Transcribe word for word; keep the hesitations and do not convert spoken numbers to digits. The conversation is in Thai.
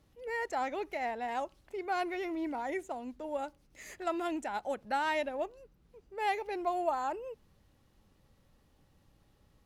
แม่จ๋าก็แก่แล้วที่บ้านก็ยังมีหมาอีกสองตัวลำพังจ๋าอดได้แต่ว่าแม่ก็เป็นเบาหวาน